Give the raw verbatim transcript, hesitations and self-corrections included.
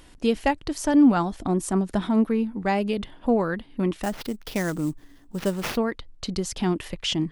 The effect of sudden wealth on some of the hungry, ragged horde who infested Caribou was of a sort to discount fiction.